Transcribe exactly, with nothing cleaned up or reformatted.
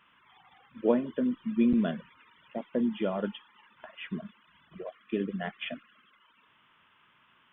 Boyington's wingman, Captain George Ashmun, was killed in action.